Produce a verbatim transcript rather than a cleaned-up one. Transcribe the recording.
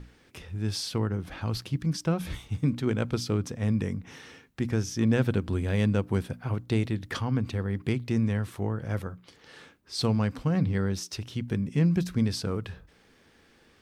this sort of housekeeping stuff into an episode's ending, because inevitably I end up with outdated commentary baked in there forever. So my plan here is to keep an in-between episode